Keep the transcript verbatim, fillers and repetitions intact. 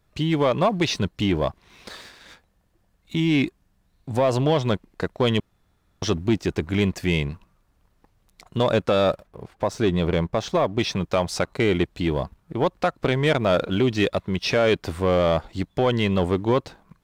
пиво, но обычно пиво. И, возможно, какой-нибудь, может быть, это глинтвейн. Но это в последнее время пошло, обычно там саке или пиво. И вот так примерно люди отмечают в Японии Новый год.